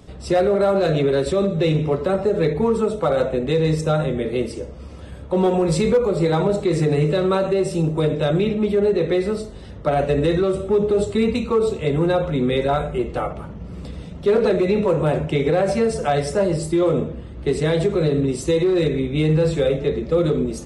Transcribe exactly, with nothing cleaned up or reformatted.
Se ha logrado la liberación de importantes recursos para atender esta emergencia. Como municipio consideramos que se necesitan más de cincuenta mil millones de pesos para atender los puntos críticos en una primera etapa. Quiero también informar que gracias a esta gestión que se ha hecho con el Ministerio de Vivienda, Ciudad y Territorio,